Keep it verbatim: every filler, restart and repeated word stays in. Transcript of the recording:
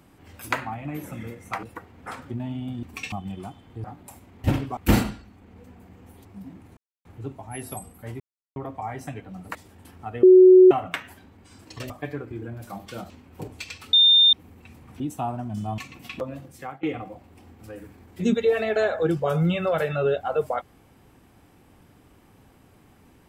പിന്നെ മയണൈസ് ഉണ്ട്, പിന്നെ ഈ പറഞ്ഞില്ല ഇത് പായസമാണ്. കയ്യിൽ കൂടെ പായസം കിട്ടുന്നുണ്ട്. അതേ ബക്കറ്റ് എടുത്ത് ഇതിലങ്ങ് കമത്തുക. ഈ സാധനം എന്താണ് സ്റ്റാർട്ട് ചെയ്യണം. അപ്പോൾ എന്തായാലും ഇത് ബിരിയാണിയുടെ ഒരു ഭംഗി എന്ന് പറയുന്നത് അത്